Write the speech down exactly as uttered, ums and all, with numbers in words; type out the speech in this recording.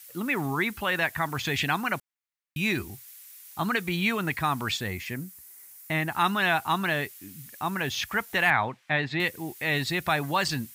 let me replay that conversation. I'm going to you. I'm going to be you in the conversation, and I'm going to I'm going to I'm going to script it out as it as if I wasn't